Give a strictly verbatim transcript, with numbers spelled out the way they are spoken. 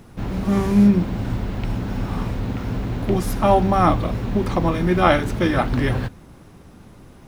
อืมกูเศร้ามากอ่ะกูทำอะไรไม่ได้สักอย่างเดียว